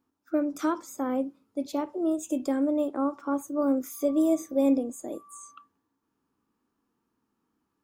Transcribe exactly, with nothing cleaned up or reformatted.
From topside, the Japanese could dominate all possible amphibious landing sites.